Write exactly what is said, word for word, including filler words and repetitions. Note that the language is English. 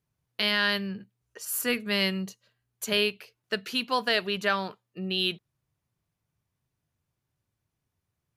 and Sigmund take the people that we don't need